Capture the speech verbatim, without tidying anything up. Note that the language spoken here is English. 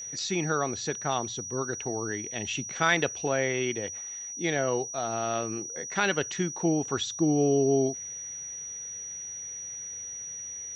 seen her on the sitcom Suburgatory, and she kind of played, a, you know, um, kind of a too cool for school.